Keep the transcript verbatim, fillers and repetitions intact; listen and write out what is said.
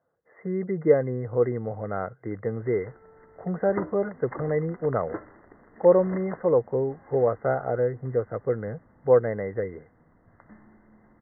सि बिगियानि हरि महना लिरदों जे खुंसारिफोर जोबखांनायनि उनाव करमनि सल'खौ हौवासा आरो हिनजावसाफोरनो बरनायनाय जायो।